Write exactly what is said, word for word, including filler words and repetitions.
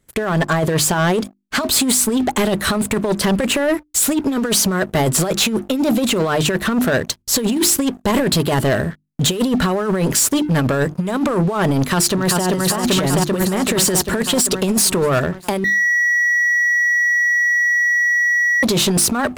on either side helps you sleep at a comfortable temperature, Sleep Number smart beds let you individualize your comfort so you sleep better together. J D Power ranks Sleep Number number one in customer, customer satisfaction, satisfaction with mattresses purchased in-store. And edition smart